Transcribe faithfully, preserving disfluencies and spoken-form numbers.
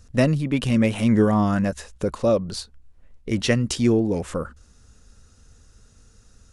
Then he became a hanger-on at the clubs, a genteel loafer.